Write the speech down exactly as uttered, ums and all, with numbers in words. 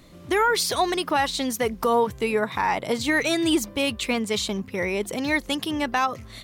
There are so many questions that go through your head as you're in these big transition periods and you're thinking about